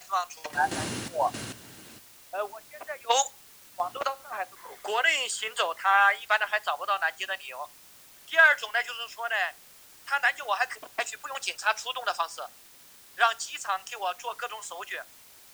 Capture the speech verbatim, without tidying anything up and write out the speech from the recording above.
放出来来过。呃，我现在由广州到上海是国内行走，他一般的还找不到拦截的理由。第二种呢，就是说呢，他拦截我还可以采取不用警察出动的方式，让机场替我做各种手续。